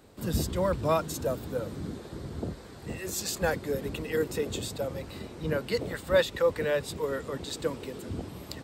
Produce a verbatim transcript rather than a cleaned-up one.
The store-bought stuff, though, it's just not good. It can irritate your stomach. You know, get your fresh coconuts or, or just don't get them.